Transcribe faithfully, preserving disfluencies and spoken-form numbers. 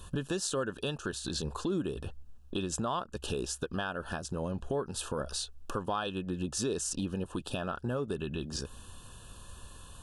And if this sort of interest is included, it is not the case that matter has no importance for us, provided it exists even if we cannot know that it exists.